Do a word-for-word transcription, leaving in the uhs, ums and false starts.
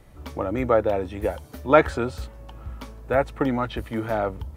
What I mean by that is you got Lexus. That's pretty much if you have